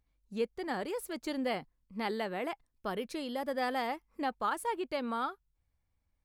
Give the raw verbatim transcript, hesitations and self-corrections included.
எத்தன அரியர்ஸ் வச்சிருந்தேன், நல்ல வேள பரீட்சை இல்லாததால நான் பாஸ் ஆகிட்டேன்மா.